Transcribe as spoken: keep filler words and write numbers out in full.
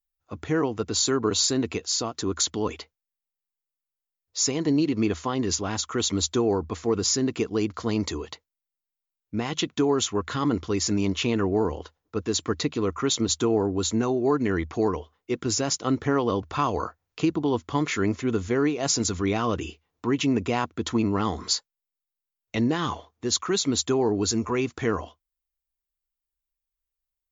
a peril that the Cerberus Syndicate sought to exploit. Santa needed me to find his last Christmas door before the Syndicate laid claim to it. Magic doors were commonplace in the Enchanter world, but this particular Christmas door was no ordinary portal. It possessed unparalleled power, capable of puncturing through the very essence of reality, bridging the gap between realms. And now, this Christmas door was in grave peril.